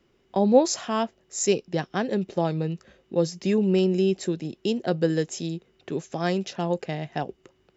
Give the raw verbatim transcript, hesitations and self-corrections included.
almost half said their unemployment was due mainly to the inability to find childcare help